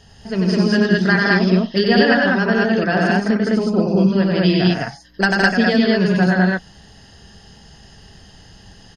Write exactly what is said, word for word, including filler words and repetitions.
emisión del sufragio, el día de la jornada electoral se hace un conjunto de medidas. Las casillas deben estar